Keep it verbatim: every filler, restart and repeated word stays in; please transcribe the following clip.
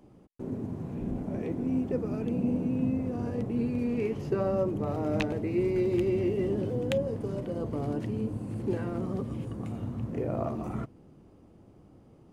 I need a body, I need somebody. I got a body now. Yeah.